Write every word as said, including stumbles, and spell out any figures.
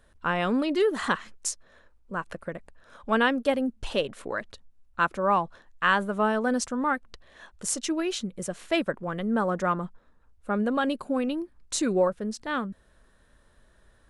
I only do that, laughed the critic, when I'm getting paid for it. After all, as the violinist remarked, the situation is a favorite one in melodrama, from the money coining to Orphans Down.